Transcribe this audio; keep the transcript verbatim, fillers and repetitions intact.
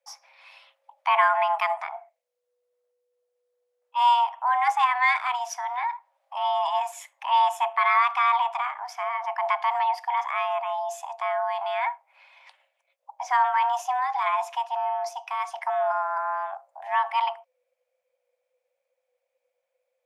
pero me encantan. Eh, uno se llama Arizona, eh, es eh, separada cada letra, o sea, se cuenta todo en mayúsculas A, R, I, Z, O, N, A. Son buenísimos, la verdad es que tienen música así como rock electrónico.